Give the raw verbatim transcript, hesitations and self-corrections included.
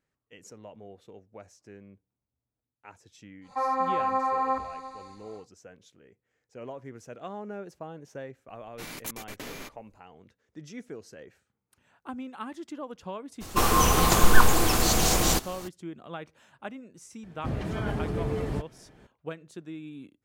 it's a lot more sort of Western attitude yeah. and sort of like well, laws essentially. So a lot of people said, "Oh no, it's fine, it's safe." I, I was in my sort of compound. Did you feel safe? I mean, I just did all the touristy stuff. Tourists doing like I didn't see that. I got on the bus, went to the